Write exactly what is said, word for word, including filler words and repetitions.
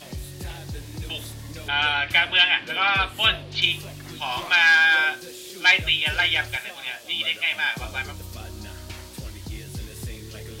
บุกการเมืองอ่ะแล้วก็ปล้นชิงของมาไล่ตีกันไล่ยำกันในพวกเนี้ยนี่ได้ง่ายมากบางวัน